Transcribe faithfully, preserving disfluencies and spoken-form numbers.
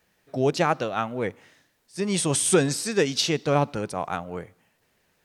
国家得安慰，使你所损失的一切都要得着安慰。